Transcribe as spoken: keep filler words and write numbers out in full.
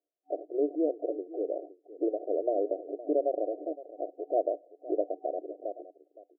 Església religiosa, una sola nau d'estructura de rebaixat enfocada i una campana prismàtica.